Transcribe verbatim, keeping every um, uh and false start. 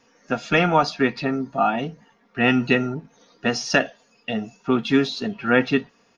The film was written by Brendan Besset and produced and directed